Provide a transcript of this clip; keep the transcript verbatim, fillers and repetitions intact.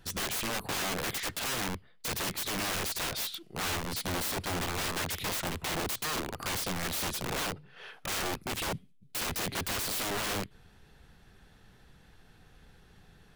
is that she required extra time to take standardized tests, while this is something that a lot of educational departments do across the United States and the world. Um, if you can't take a test the same way,